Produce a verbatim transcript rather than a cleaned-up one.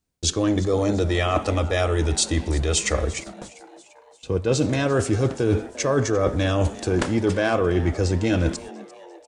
is going to go into the Optima battery that's deeply discharged. So it doesn't matter if you hook the charger up now to either battery, because again, it's